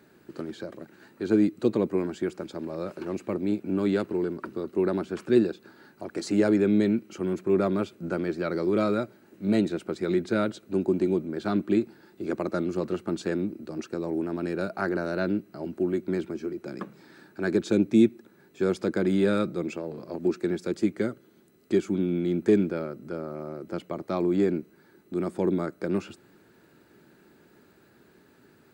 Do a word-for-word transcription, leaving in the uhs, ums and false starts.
Toni Serra. És a dir, tota la programació està ensamblada. Llavors, per mi, no hi ha programes estrelles. El que sí hi ha, evidentment, són uns programes de més llarga durada, menys especialitzats, d'un contingut més ampli i que, per tant, nosaltres pensem que d'alguna manera agradaran a un públic més majoritari. En aquest sentit, jo destacaria el Busquen esta chica, que és un intent de despertar l'oient d'una forma que no s'està